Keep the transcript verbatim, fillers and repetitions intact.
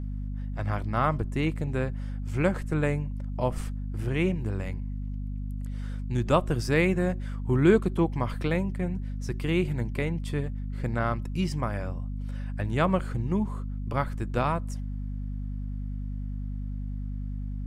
En haar naam betekende vluchteling of vreemdeling. Nu dat terzijde, hoe leuk het ook mag klinken, ze kregen een kindje genaamd Ismaël. En jammer genoeg bracht de daad